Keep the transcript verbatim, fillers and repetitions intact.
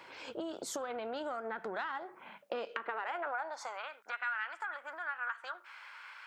y su enemigo natural eh, acabará enamorándose de él y acabarán estableciendo una relación